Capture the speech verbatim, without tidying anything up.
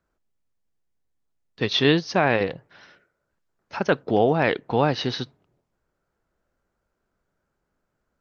对，其实在，他在国外，国外其实